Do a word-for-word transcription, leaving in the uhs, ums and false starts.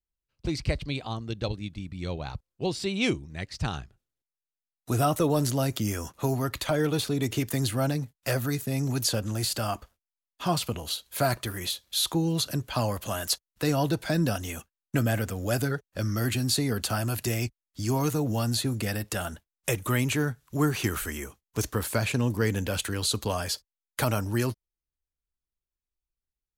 Please catch me on the W D B O app. We'll see you next time. Without the ones like you, who work tirelessly to keep things running, everything would suddenly stop. Hospitals, factories, schools, and power plants, they all depend on you. No matter the weather, emergency, or time of day, you're the ones who get it done. At Grainger, we're here for you with professional-grade industrial supplies. Count on real